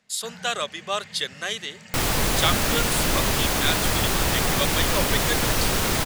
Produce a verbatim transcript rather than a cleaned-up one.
ଆସନ୍ତା ରବିବାର ଚେନ୍ନାଇରେ ଚାମ୍ପିୟନ୍ସ ହକି ମ୍ୟାଚ୍ ଗୁଡ଼ିକୁ ଦେଖିବା ପାଇଁ ଅପେକ୍ଷା କରିଛି।